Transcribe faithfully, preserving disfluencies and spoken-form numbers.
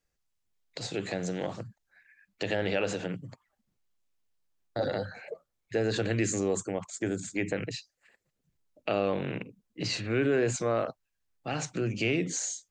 Das würde keinen Sinn machen. Der kann ja nicht alles erfinden. Äh, der hat ja schon Handys und sowas gemacht. Das geht, das geht ja nicht. Ähm, ich würde jetzt mal. War das Bill Gates?